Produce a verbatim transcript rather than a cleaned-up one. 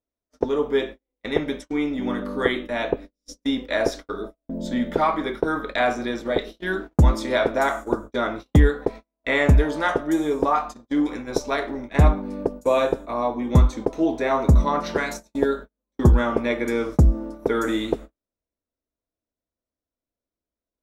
a little bit, and in between you want to create that steep S curve. So you copy the curve as it is right here. Once you have that, we're done here. And there's not really a lot to do in this Lightroom app, but uh, we want to pull down the contrast here to around negative thirty.